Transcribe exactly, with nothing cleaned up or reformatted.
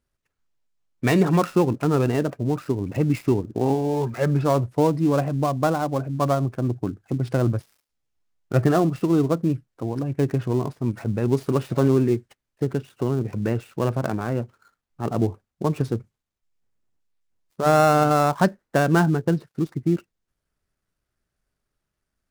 مع اني حمار شغل، انا بني ادم حمار شغل، بحب الشغل، اوه ما بحبش اقعد فاضي، ولا احب اقعد بلعب، ولا احب اقعد اعمل الكلام ده كله، بحب اشتغل بس. لكن اول ما الشغل يضغطني، طب والله كده كده شغلانه اصلا ما بحبهاش، بص بقى الشيطان يقول لي إيه؟ كده كده الشغلانه ما بحبهاش ولا فارقه معايا، على ابوها وامشي اسيبها. فحتى مهما كانت الفلوس كتير،